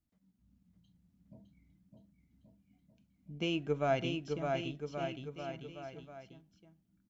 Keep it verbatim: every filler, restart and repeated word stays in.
Да и говорите, говорите, говорите.